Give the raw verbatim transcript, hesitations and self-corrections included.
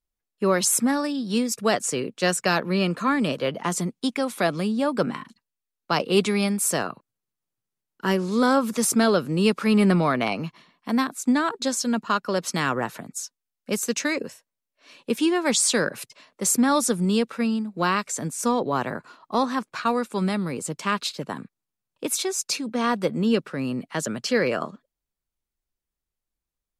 Your smelly, used wetsuit just got reincarnated as an eco-friendly yoga mat. By Adrienne So. I love the smell of neoprene in the morning, and that's not just an Apocalypse Now reference. It's the truth. If you've ever surfed, the smells of neoprene, wax, and salt water all have powerful memories attached to them. It's just too bad that neoprene, as a material,